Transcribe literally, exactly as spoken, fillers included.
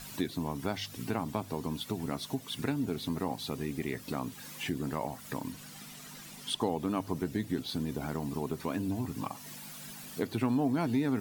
det som var värst drabbat av de stora skogsbränder som rasade i Grekland tjugohundraarton. Skadorna på bebyggelsen i det här området var enorma. Eftersom många lever